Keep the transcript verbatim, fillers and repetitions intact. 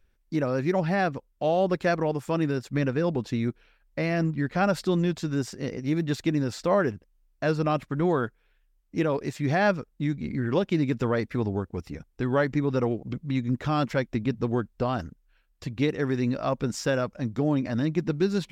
you know, if you don't have all the capital, all the funding that's made available to you, and you're kind of still new to this, even just getting this started as an entrepreneur, you know, if you have, you, you're lucky to get the right people to work with you, the right people that you can contract to get the work done, to get everything up and set up and going, and then get the business